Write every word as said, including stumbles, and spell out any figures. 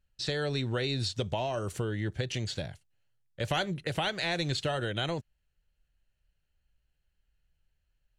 necessarily raise the bar for your pitching staff. If I'm if I'm adding a starter and I don't